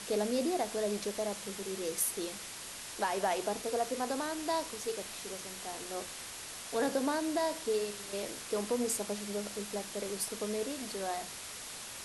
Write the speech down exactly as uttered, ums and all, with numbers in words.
che la mia idea era quella di giocare a preferiresti. Vai, vai, parte con la prima domanda, così capisci cosa intendo. Una domanda che, che un po' mi sta facendo riflettere questo pomeriggio è: